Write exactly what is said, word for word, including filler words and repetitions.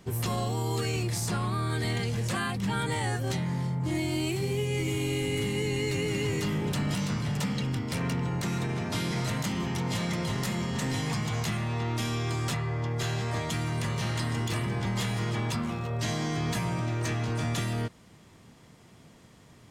Four weeks on it, 'cause I can't ever leave.